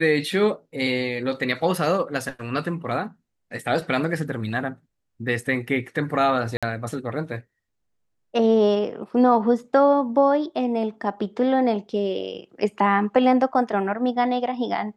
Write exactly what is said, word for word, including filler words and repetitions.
De hecho, eh, lo tenía pausado la segunda temporada. Estaba esperando que se terminara. ¿De este, en qué temporada vas? Ya vas al corriente. Eh, no, justo voy en el capítulo en el que están peleando contra una hormiga negra gigante.